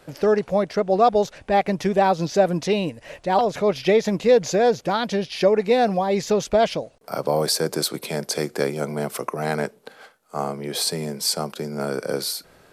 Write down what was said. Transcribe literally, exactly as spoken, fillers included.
thirty-point triple-doubles back in two thousand seventeen. Dallas coach Jason Kidd says Doncic showed again why he's so special. I've always said this, we can't take that young man for granted. Um, you're seeing something that as